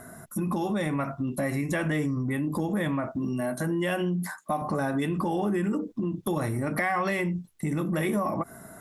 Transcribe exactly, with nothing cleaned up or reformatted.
biến cố về mặt tài chính gia đình, biến cố về mặt thân nhân, hoặc là biến cố đến lúc tuổi nó cao lên thì lúc đấy họ